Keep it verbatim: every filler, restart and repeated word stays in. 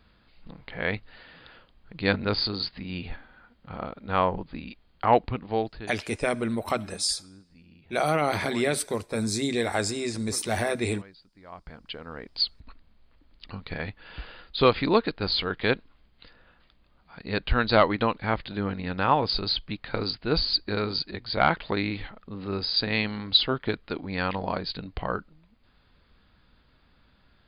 Okay. Again, this is the uh, now the output voltage. الكتاب المقدس. لا أرى هل يذكر تنزيل العزيز مثل هذه ال... the op amp generates. Okay. So if you look at this circuit, it turns out we don't have to do any analysis because this is exactly the same circuit that we analyzed in part